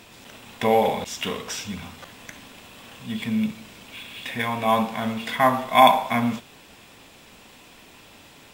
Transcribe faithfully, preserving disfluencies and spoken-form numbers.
dull strokes, you know. You can tell now I'm carved out, I'm